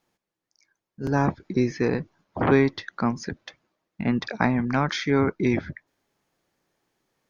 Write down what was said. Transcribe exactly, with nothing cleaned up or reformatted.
Love is a fluid concept, and I am not sure if